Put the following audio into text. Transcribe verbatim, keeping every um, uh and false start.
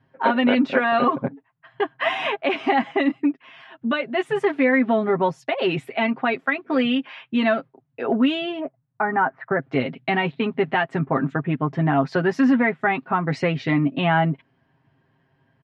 of an intro. and But this is a very vulnerable space. And quite frankly, you know, we are not scripted. And I think that that's important for people to know. So this is a very frank conversation. And